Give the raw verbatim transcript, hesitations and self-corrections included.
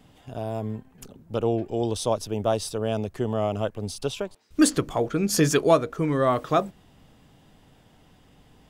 Um, but all, all the sites have been based around the Coomera and Hopelands district. Mister Poulton says that while the Coomera Club